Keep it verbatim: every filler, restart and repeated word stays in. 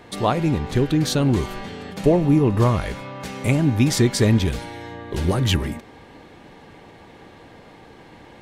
sliding and tilting sunroof, four-wheel drive, and V six engine. Luxury